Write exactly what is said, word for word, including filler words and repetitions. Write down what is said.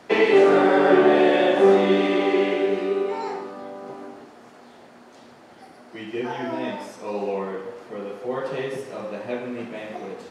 We give you thanks, O Lord, for the foretaste of the heavenly banquet